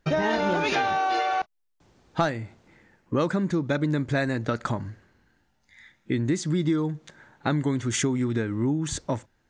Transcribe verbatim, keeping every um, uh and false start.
Hi, welcome to badminton planet dot com. In this video, I'm going to show you the rules of